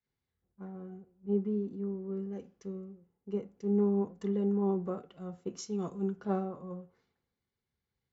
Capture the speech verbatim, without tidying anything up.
uh, maybe you would like to get to know to learn more about uh, fixing your own car or